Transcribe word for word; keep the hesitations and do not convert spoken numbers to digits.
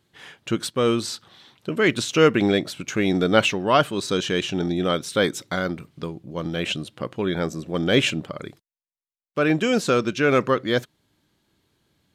to expose the very disturbing links between the National Rifle Association in the United States and the One Nation's, Pauline Hanson's One Nation Party. But in doing so, the journal broke the ethics.